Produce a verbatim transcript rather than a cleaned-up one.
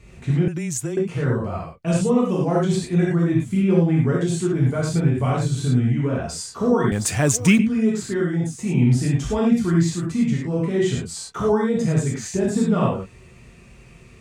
communities they care about. As one of the largest integrated fee-only registered investment advisors in the U S, Corient has deeply experienced teams in twenty-three strategic locations. Corient has extensive knowledge